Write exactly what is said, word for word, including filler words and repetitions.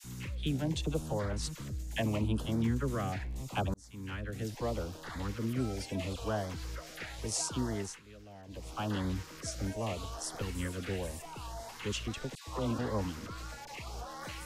He went to the forest, and when he came near the rock, having seen neither his brother nor the mules in his way, was seriously alarmed at finding some blood spilled near the door, which he took for an omen.